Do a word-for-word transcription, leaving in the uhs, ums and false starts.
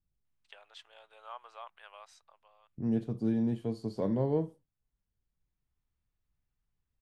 Gar nicht mehr. Der Name sagt mir was, aber Mir tatsächlich nicht, was ist das andere?